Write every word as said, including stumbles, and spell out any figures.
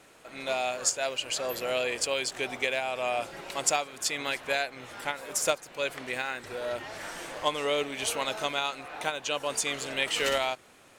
And uh, establish ourselves early. It's always good to get out uh, on top of a team like that, and kind of, it's tough to play from behind. Uh, on the road, we just want to come out and kind of jump on teams and make sure uh,